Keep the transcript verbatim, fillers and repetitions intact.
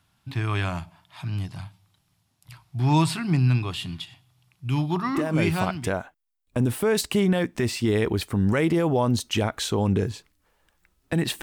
되어야 합니다. 무엇을 믿는 것인지, 누구를 Demo 위한 Factor. And the first keynote this year was from Radio one's Jack Saunders. And it's